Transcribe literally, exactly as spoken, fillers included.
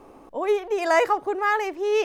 อุ้ยดีเลยขอบคุณมากเลยพี่